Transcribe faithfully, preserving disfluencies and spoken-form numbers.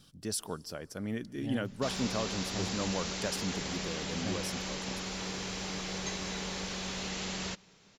Discord sites. I mean, it, yeah. you know, Russian intelligence was no more destined to be there than U S intelligence.